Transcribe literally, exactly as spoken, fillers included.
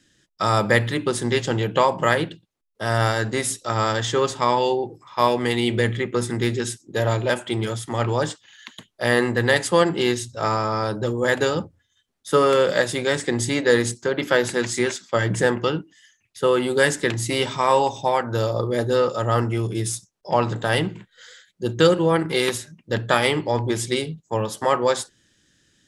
uh, battery percentage on your top right. Uh, this uh, shows how how many battery percentages there are left in your smartwatch. And the next one is uh, the weather. So as you guys can see, there is thirty-five Celsius, for example. So you guys can see how hot the weather around you is all the time. The third one is the time, obviously, for a smartwatch.